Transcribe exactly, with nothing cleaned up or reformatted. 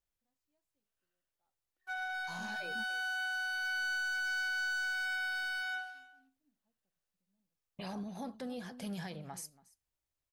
はい。いや、もう本当に手に入ります。